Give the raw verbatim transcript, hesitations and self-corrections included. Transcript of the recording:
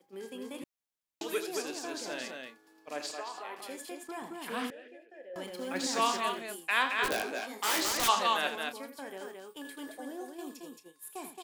Moving video. What is this saying? But I saw him. I saw him after that. I saw him after that. Into an oil painting sketch.